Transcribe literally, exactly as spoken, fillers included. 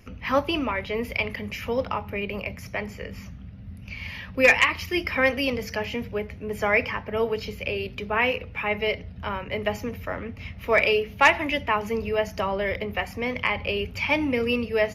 healthy margins, and controlled operating expenses. We are actually currently in discussions with Messari Capital, which is a Dubai private um, investment firm, for a five hundred thousand U S dollar investment at a ten million U S